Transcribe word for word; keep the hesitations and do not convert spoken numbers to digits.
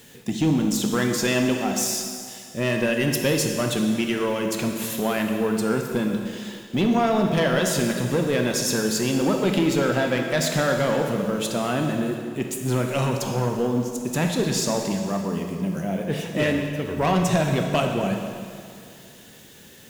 the humans to bring Sam to us. And uh, in space, a bunch of meteoroids come flying towards Earth, and meanwhile in Paris, in a completely unnecessary scene, the Witwickies are having escargot for the first time, and it, it's like, oh, it's horrible. And it's, it's actually just salty and rubbery if you've never had it. And Ron's having a Budweiser.